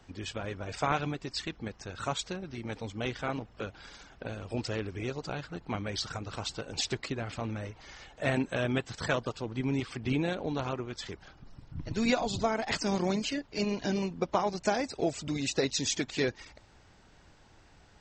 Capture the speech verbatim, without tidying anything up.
Dus wij, wij varen met dit schip met uh, gasten die met ons meegaan op, uh, uh, rond de hele wereld eigenlijk. Maar meestal gaan de gasten een stukje daarvan mee. En uh, met het geld dat we op die manier verdienen, onderhouden we het schip. En doe je als het ware echt een rondje in een bepaalde tijd? Of doe je steeds een stukje